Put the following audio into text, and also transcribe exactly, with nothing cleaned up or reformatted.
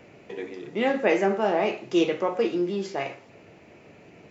you know for example right okay the proper English like